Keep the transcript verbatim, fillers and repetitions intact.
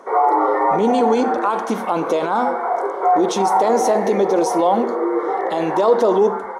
Mini-whip active antenna, which is ten centimeters long, and delta loop